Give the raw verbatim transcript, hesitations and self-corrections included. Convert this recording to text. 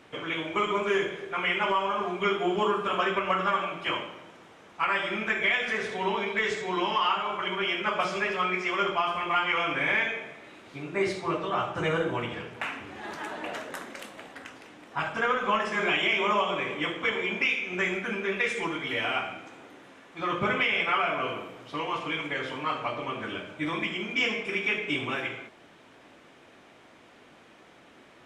பிள்ளைங்க உங்களுக்கு வந்து நம்ம என்ன வாங்கணும், உங்களுக்கு ஒவ்வொருத்தர் மதிப்பெண் மட்டும் தான் நமக்கு முக்கியம். ஆனா இந்த கேர்ள்ஸ் ஸ்கூலும் இண்டே ஸ்கூலும் ஆரம்ப பள்ளிக்கூடம் என்ன பர்சன்டேஜ் வாங்கிச்சு, எவ்வளவு பாஸ் பண்றாங்க எவ்வளவுன்னு இண்டே ஸ்கூலை தவிர அத்தனை பேர் கவனிக்கிறாங்க. அத்தனை பேர் கவனிச்சிருக்காங்க. ஏன் இவ்வளவு வாங்குது? எப்ப இண்டி இந்த இந்த இண்டே ஸ்கூல் இருக்கு இல்லையா, இதோட பெருமையை என்னால சுலபமா சொல்லிட முடியாது, சொன்னா அது பத்து மந்த் இல்லை. இது வந்து இந்தியன் கிரிக்கெட் டீம் மாதிரி.